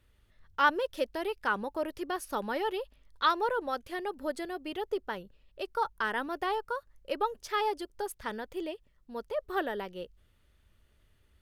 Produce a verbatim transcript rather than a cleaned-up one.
ଆମେ କ୍ଷେତରେ କାମ କରୁଥିବା ସମୟରେ ଆମର ମଧ୍ୟାହ୍ନ ଭୋଜନ ବିରତି ପାଇଁ ଏକ ଆରାମଦାୟକ ଏବଂ ଛାୟାଯୁକ୍ତ ସ୍ଥାନ ଥିଲେ ମୋତେ ଭଲ ଲାଗେ।